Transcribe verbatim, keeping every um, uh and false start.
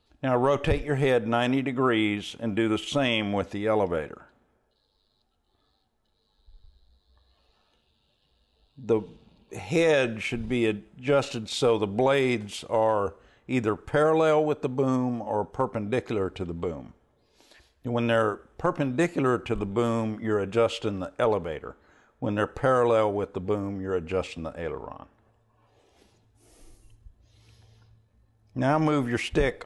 Now rotate your head ninety degrees and do the same with the elevator. The head should be adjusted so the blades are either parallel with the boom or perpendicular to the boom. And when they're perpendicular to the boom, you're adjusting the elevator. When they're parallel with the boom, you're adjusting the aileron. Now move your stick